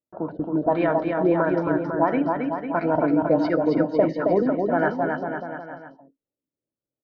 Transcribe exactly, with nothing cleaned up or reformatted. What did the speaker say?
Cursos materials i humans necessaris per la realització correcta i segura de les tasques.